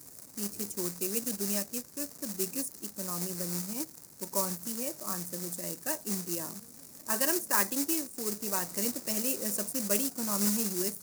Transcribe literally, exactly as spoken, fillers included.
पीछे छोड़ते हुए जो दुनिया की फिफ्थ बिगेस्ट इकोनॉमी बनी है वो कौन सी है? तो आंसर हो जाएगा इंडिया। अगर हम स्टार्टिंग के फोर की बात करें तो पहले सबसे बड़ी इकोनॉमी है यूएस